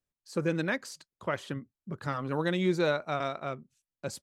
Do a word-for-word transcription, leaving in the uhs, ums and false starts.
So then the next question becomes, and we're going to use a, a, a